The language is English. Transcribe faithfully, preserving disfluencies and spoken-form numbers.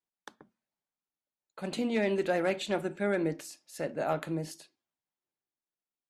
"Continue in the direction of the Pyramids," said the alchemist.